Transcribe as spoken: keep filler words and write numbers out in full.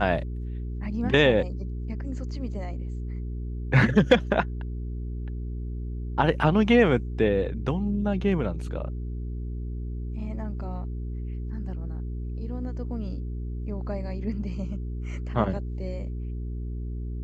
はい。ありましたで、ね。逆にそっち見てないです。あれ、あのゲームってどんなゲームなんですか？えー、なんか、なんだろうな。いろんなとこに妖怪がいるんで戦はい。って、